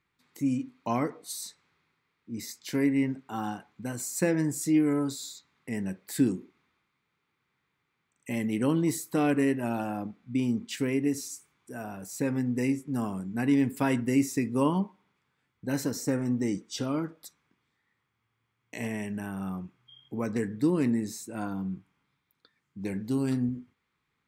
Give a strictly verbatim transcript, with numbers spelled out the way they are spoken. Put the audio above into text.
the arts is trading at that's seven zeros and a two, and it only started uh, being traded uh, seven days no not even five days ago. That's a seven day chart, and um, what they're doing is um, they're doing